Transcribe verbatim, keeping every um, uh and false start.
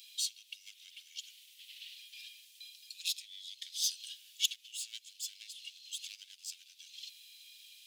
Клащите ми викат съда. Ще му осъдят в семейството на пострадалия на заведение.